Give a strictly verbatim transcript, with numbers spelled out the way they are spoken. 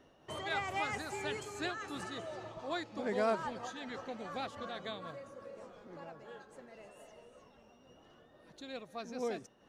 Fazer setecentos e oito gols num time como o Vasco da Gama. Parabéns, você merece. Artilheiro, fazer setecentos.